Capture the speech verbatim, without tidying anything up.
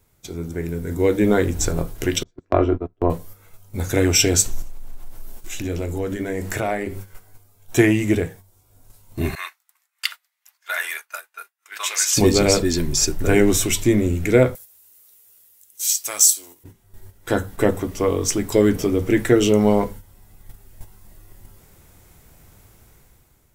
za dve hiljade godina i cela priča se slaže da to na kraju šest hiljada godina je kraj te igre. Kraj igre, to me sviđa mi se. Da je u suštini igra. Šta su, kako to slikovito da prikažemo,